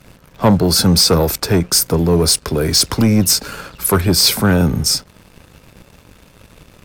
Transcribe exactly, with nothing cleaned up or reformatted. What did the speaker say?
humbles himself, takes the lowest place, pleads for his friends.